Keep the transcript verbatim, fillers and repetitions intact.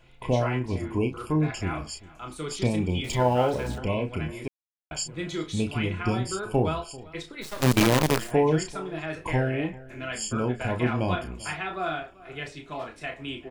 crowned with great fir trees, um, so standing tall and dark and thick, making a dense forest. Well, it's pretty and beyond the forest, cold, snow-covered mountains. I have a, I guess you call it a technique.